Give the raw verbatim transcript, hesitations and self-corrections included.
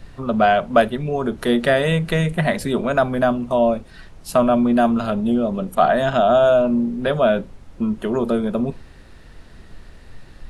là bà bà chỉ mua được cái cái cái cái hạn sử dụng cái năm mươi năm thôi. Sau năm mươi năm là hình như là mình phải hả, nếu mà chủ đầu tư người ta muốn